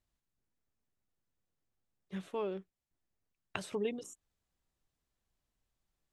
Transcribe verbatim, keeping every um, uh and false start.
Ja, voll. Das Problem ist,